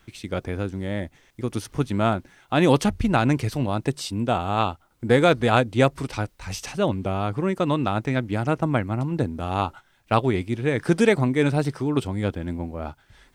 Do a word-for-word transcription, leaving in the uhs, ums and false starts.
씨가 대사 중에 이것도 스포지만 아니 어차피 나는 계속 너한테 진다. 내가 네, 네 앞으로 다, 다시 찾아온다. 그러니까 넌 나한테 그냥 미안하단 말만 하면 된다. 라고 얘기를 해. 그들의 관계는 사실 그걸로 정의가 되는 건 거야.